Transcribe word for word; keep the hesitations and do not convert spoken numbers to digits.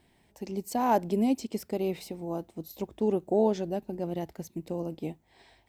От лица, от генетики, скорее всего, от вот структуры кожи, да, как говорят косметологи.